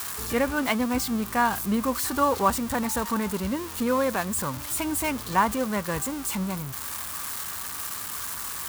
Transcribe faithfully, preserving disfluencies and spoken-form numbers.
여러분 안녕하십니까? 미국 수도 워싱턴에서 보내드리는 비오에이 방송 생생 라디오 매거진 장량입니다.